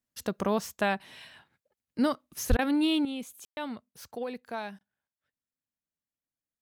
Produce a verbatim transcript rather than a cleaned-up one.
что просто, ну, в сравнении с тем, сколько